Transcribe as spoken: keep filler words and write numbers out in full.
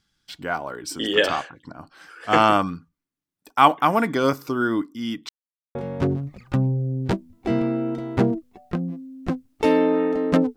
galleries is yeah. the topic now. Um, I, I want to go through each.